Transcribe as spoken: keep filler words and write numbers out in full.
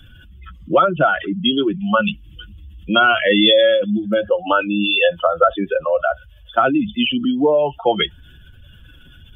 Once I dealing with money, now a year movement of money and transactions and all that, at least it should be well covered.